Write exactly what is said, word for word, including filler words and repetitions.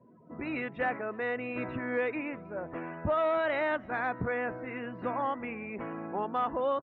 Be a jack of many trades, but as I press is on me, on my whole